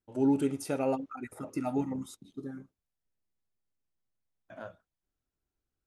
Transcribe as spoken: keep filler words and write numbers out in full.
Ho voluto iniziare a lavorare, infatti lavoro allo stesso tempo. Eh.